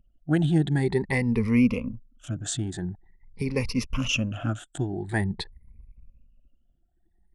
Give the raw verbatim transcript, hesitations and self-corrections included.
When he had made an end of reading for the season, he let his passion have full vent.